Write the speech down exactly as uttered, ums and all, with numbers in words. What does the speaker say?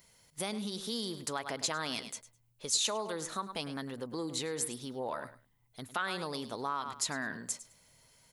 Then he heaved like a giant, his shoulders humping under the blue jersey he wore, and finally the log turned.